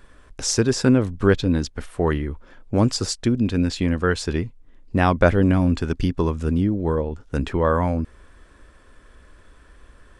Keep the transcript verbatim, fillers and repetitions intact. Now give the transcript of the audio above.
A citizen of Britain is before you, once a student in this university, now better known to the people of the New World than to our own.